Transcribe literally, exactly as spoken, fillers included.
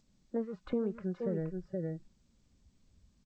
Missus Toomey considered. considered.